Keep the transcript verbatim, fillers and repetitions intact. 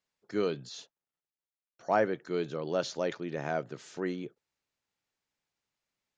goods, private goods are less likely to have the free